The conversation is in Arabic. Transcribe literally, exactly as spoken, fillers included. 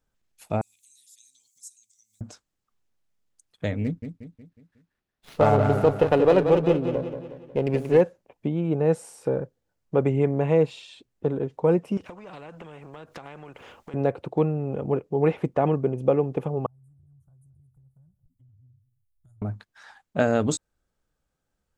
ف فاهمني؟ ف فاهمك بالظبط. خلي بالك برضو ال... يعني بالذات في ناس ما بيهمهاش ال- الكواليتي قوي على قد ما يهمها التعامل، وانك تكون مر- مريح في التعامل بالنسبه لهم، تفهموا معاك. فاهمك. آه بص،